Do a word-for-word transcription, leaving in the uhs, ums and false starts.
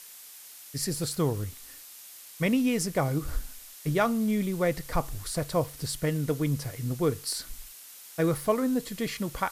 This is the story. Many years ago, a young newlywed couple set off to spend the winter in the woods. They were following the traditional pattern